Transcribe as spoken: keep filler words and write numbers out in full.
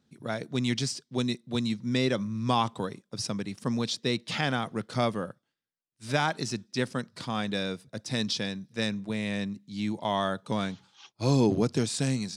right? When you're just, when, it, when you've made a mockery of somebody from which they cannot recover, that is a different kind of attention than when you are going, oh, what they're saying is